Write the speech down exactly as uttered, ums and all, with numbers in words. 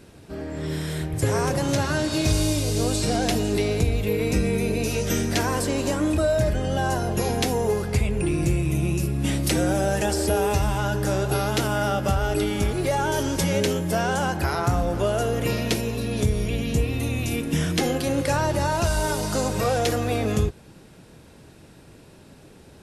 Takkan lagi kau sendiri, kasih yang berlabuh kini terasa keabadian cinta kau beri. Mungkin kadang ku bermimpi